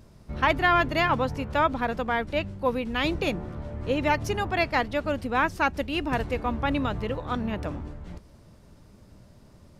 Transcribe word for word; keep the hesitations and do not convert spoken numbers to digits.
हैदराबाद रे अवस्थित Bharat biotech Covid nineteen एही वैक्सीन उपरे कार्य करुथिबा सातटी भारतीय कंपनी मध्यरु अन्यतम।